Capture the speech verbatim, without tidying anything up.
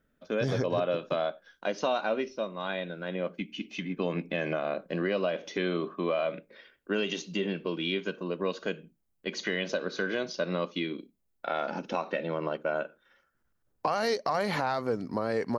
to it. Like a lot of, uh, I saw at least online, and I know a few, few people in in, uh, in real life too, who um, really just didn't believe that the Liberals could experience that resurgence. I don't know if you uh, have talked to anyone like that. I I haven't. My my